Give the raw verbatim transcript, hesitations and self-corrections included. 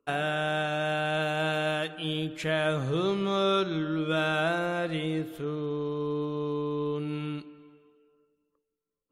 أولئك هم الوارثون